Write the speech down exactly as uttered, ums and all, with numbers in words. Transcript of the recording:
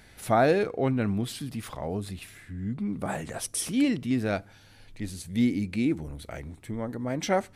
Fall und dann musste die Frau sich fügen, weil das Ziel dieser, dieses W E G, Wohnungseigentümergemeinschaft,